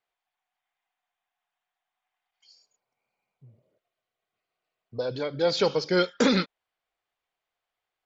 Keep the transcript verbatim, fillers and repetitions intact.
Bah, bien, bien sûr, parce que